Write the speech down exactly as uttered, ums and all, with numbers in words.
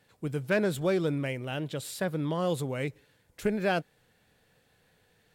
With the Venezuelan mainland just seven miles away, Trinidad